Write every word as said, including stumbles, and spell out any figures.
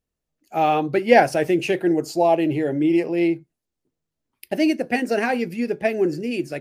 Um, but yes, I think Chychrun would slot in here immediately. I think it depends on how you view the Penguins' needs. Like